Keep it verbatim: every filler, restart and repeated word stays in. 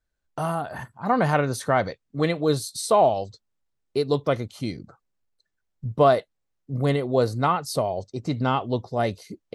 uh, I don't know how to describe it. When it was solved, it looked like a cube. But when it was not solved, it did not look like